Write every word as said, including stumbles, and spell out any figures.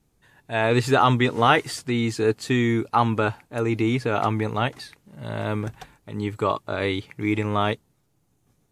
Uh, this is the ambient lights. These are two amber L E Ds, are ambient lights, um, and you've got a reading light